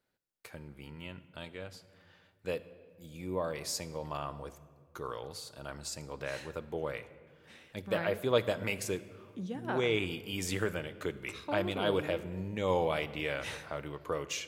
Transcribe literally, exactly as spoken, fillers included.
convenient, I guess, that you are a single mom with girls and I'm a single dad with a boy. Like that, right. I feel like that makes it yeah. way easier than it could be. Totally. I mean, I would have no idea how to approach